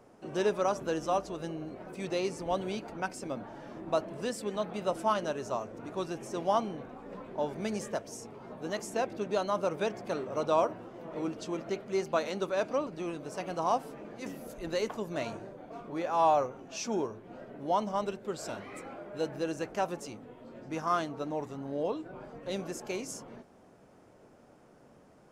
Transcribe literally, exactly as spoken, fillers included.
Deliver us the results within a few days, one week maximum. But this will not be the final result because it's one of many steps. The next step will be another vertical radar, which will take place by end of April during the second half. If in the eighth of May we are sure one hundred percent that there is a cavity behind the northern wall, in this case